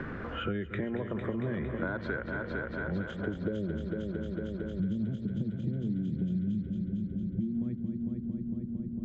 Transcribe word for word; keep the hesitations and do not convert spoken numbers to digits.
So you came looking for me? That's it, that's it, that's it. That's too bad. You might, might, might, might, might, might.